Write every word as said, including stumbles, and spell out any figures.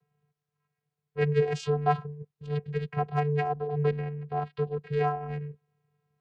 Wenn wir es schon machen, geben wir die Kampagne aber umbenennen, warf Dorothea ein.